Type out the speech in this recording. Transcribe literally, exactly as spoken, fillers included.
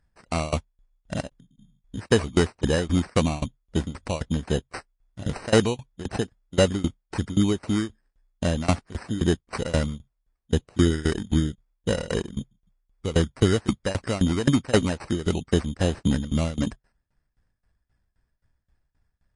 uh, uh, specialist today. He's from our business partners at uh, Sable. Richard, lovely to be with you. Uh, nice to see that, um, that you, you uh, got a terrific background. You're going to be taking us through a little presentation in a moment.